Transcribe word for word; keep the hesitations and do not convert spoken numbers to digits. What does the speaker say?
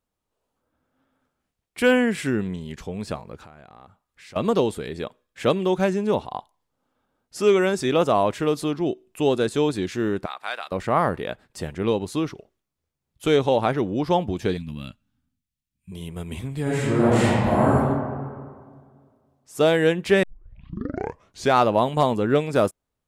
真是米虫想得开啊，什么都随性，什么都开心就好。四个人洗了澡，吃了自助，坐在休息室打牌打到十二点，简直乐不思蜀。最后还是无双不确定地问：“你们明天是要上班啊？”三人这吓得王胖子扔下